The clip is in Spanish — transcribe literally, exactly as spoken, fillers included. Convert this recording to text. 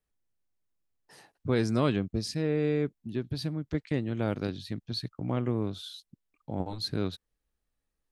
Pues no, yo empecé, yo empecé muy pequeño, la verdad, yo sí empecé como a los once doce.